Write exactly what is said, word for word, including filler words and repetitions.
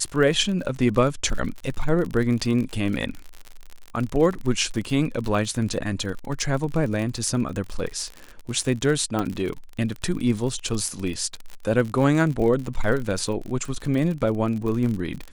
inspiration of the above term, a pirate brigantine came in, on board which the king obliged them to enter, or travel by land to some other place, which they durst not do, and of two evils chose the least, that of going on board the pirate vessel, which was commanded by one William Reed,